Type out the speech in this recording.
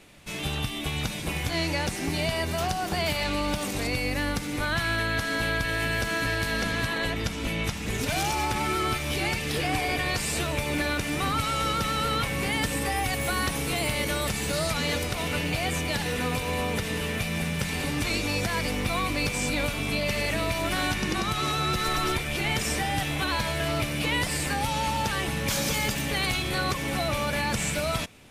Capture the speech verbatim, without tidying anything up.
Tengas miedo de volver a amar. Lo que quieras un amor que sepa que no soy algo que escaló. Con dignidad y convicción quiero un amor que sepa lo que soy, que tengo corazón.